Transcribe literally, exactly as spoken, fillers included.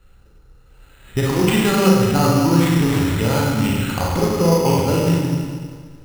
Jako učitel znám důležitost vzdělání a proto od velmi